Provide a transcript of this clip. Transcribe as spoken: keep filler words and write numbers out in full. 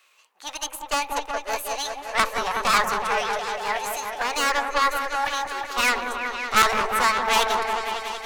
Given extensive publicity, roughly a thousand jury duty notices went out across the forty-two counties. Out in Son Reagan.